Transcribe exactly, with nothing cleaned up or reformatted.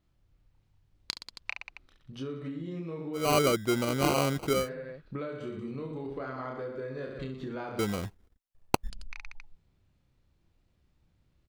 Dzogbui nogo la le dome na ŋutɔ kple dzogbui nogo ƒe amadede nye pinki la dome.